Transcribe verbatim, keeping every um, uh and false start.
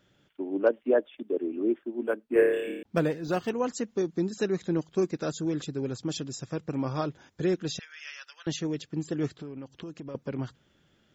سهولت زیات شي، د ریلوي سهولت زیات. بله ځاخیل وال چې په پنځه څلوېښتو نقطو کې تاسو ویل چې د ولسمشر د سفر پر مهال پریکړه شوې یا یادونه شوې چې پنځه څلوېښتو نقطو کې به پرمخ